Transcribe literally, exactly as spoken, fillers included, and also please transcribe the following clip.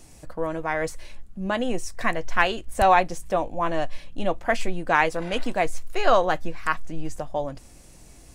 The coronavirus, money is kind of tight, so I just don't want to, you know, pressure you guys or make you guys feel like you have to use the whole